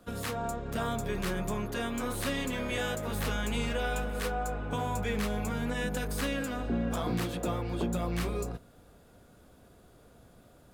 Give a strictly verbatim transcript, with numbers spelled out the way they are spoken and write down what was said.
Там під небом темно синім, як останній раз. Обійми мене так сильно, а музика, музика мила.